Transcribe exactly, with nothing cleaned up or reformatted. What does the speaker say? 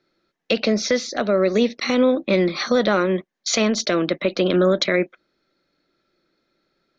It consists of a relief panel in Helidon sandstone depicting a military parade.